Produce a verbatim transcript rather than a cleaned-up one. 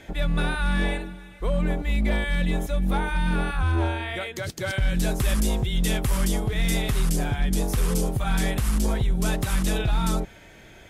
Your mind, roll with me, girl, you're so fine. Girl, girl, just let me be there for you anytime. It's so fine for you, I time the long.